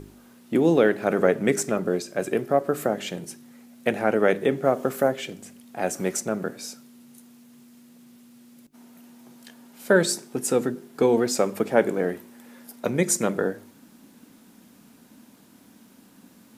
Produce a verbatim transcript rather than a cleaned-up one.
You will learn how to write mixed numbers as improper fractions and how to write improper fractions as mixed numbers. First, let's over, go over some vocabulary. A mixed number